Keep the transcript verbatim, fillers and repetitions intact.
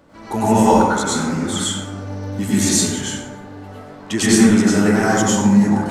Convoca seus amigos e vizinhos, dizendo-lhes alegrai-vos comigo